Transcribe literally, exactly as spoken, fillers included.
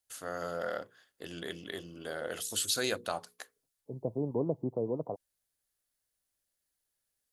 ال ال ال الخصوصية بتاعتك. انت فين؟ بقول لك ايه، طيب بقول لك على